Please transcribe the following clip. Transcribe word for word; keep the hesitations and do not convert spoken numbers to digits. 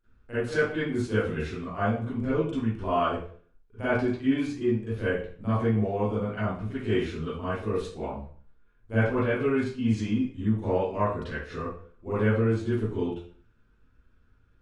Accepting this definition, I am compelled to reply that it is in effect nothing more than an amplification of my first one, that whatever is easy you call architecture, whatever is difficult